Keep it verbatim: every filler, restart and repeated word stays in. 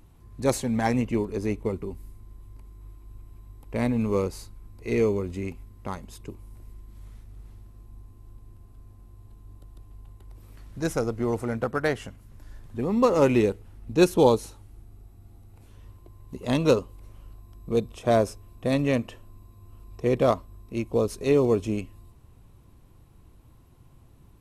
just in magnitude is equal to tan inverse A over G times two. This has a beautiful interpretation. Remember earlier this was the angle which has tangent theta equals A over G